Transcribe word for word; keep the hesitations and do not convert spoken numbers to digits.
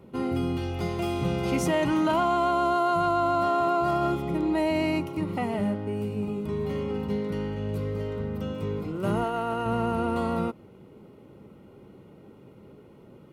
She said love can make you happy. Love